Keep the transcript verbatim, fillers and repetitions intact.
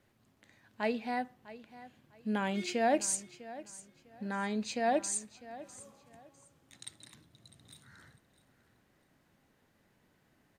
I have nine shirts. Nine shirts.